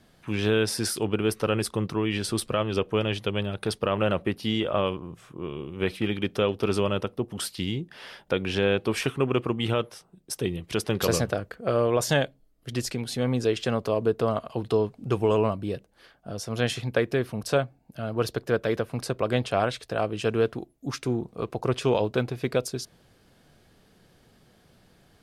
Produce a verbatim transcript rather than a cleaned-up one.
že si obě dvě strany zkontrolují, že jsou správně zapojené, že tam je nějaké správné napětí a ve chvíli, kdy to je autorizované, tak to pustí. Takže to všechno bude probíhat stejně přes ten kabel. Přesně tak. Vlastně vždycky musíme mít zajištěno to, aby to auto dovolilo nabíjet. Samozřejmě všechny tady ty funkce, nebo respektive tady ta funkce plug and charge, která vyžaduje tu, už tu pokročilou autentifikaci,